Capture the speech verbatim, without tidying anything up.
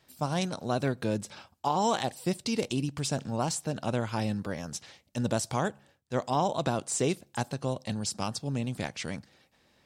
fine leather goods, all at fifty to eighty percent less than other high-end brands. And the best part? They're all about safe, ethical, and responsible manufacturing.